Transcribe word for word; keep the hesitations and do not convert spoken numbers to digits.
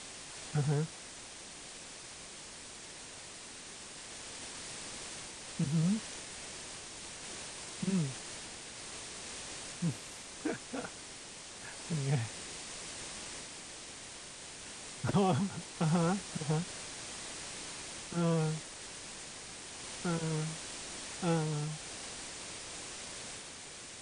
อะฮะ อือฮึ อืม อืม เป็นไง? อ๋อ อะฮะ ๆ เออ เออ เออ